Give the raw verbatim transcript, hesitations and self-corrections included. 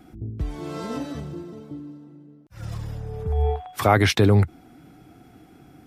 Fragestellung